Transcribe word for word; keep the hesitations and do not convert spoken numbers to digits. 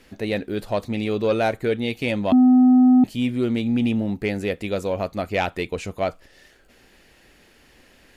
ilyen öt-hat millió dollár környékén van. Kívül még minimum pénzért igazolhatnak játékosokat.